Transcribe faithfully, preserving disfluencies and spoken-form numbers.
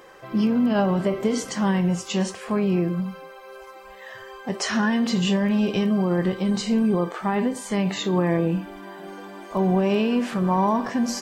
You know that this time is just for you. A time to journey inward into your private sanctuary, away from all concerns.